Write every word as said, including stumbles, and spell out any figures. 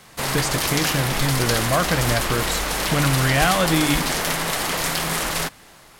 sophistication into their marketing efforts, when in reality